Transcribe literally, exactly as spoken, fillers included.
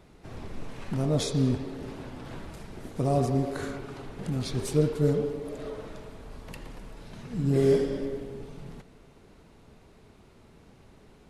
Današnji praznik naše crkve je